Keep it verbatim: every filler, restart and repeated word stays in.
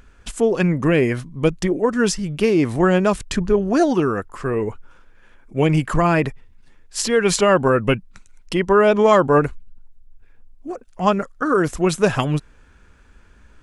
full and grave, but the orders he gave were enough to bewilder a crew. When he cried, "Steer to starboard, but keep her at larboard," what on earth was the helm's